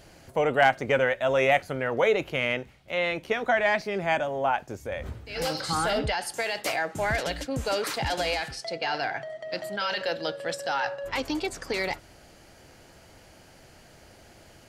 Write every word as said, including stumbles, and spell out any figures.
Photographed together at L A X on their way to Cannes, and Kim Kardashian had a lot to say. They looked so desperate at the airport. Like, who goes to L A X together? It's not a good look for Scott. I think it's clear to